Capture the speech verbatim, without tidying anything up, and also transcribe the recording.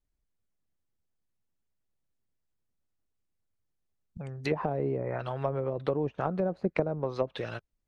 دي حقيقة، يعني هما ما بيقدروش، عندي نفس الكلام بالظبط يعني.